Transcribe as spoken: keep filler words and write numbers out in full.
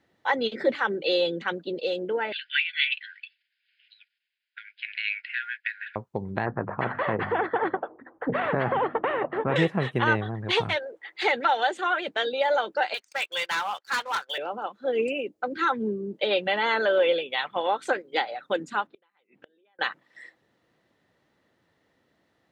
อันนี้คือทำเอง ทำกินเองด้วย หรือว่ายังไงเอ่ย? ทำกินเองแทบไม่เป็นเลยครับ ผมได้แต่ทอดไข่ แล้วพี่ทำกินอ้เาอง บ้างหรือเปล่า? เห็น เห็นบอกว่าชอบอิตาเลียน เราก็ expect เลยนะว่า คาดหวังเลยว่าแบบ เฮ้ย ต้องทำเองแน่ ๆ เลย อะไรอย่างเงี้ย เพราะว่าส่วนใหญ่อะคนชอบกินอาหารอิตาเลียนน่ะ